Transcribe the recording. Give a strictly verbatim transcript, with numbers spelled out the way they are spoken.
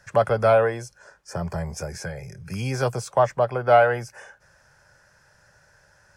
Swashbuckler Diaries. Sometimes I say, these are the Swashbuckler Diaries.